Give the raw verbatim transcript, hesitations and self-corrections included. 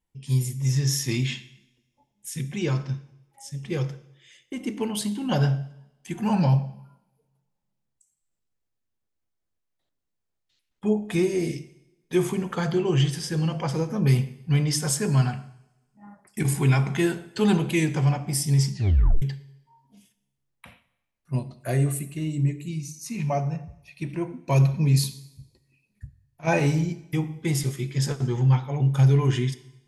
quinze, dezesseis, sempre alta, sempre alta. E tipo, eu não sinto nada, fico normal. Porque eu fui no cardiologista semana passada também, no início da semana. Eu fui lá porque, tu lembra que eu tava na piscina esse dia? Pronto. Aí eu fiquei meio que cismado, né? Fiquei preocupado com isso. Aí eu pensei, eu fiquei, quer saber, eu vou marcar logo um cardiologista.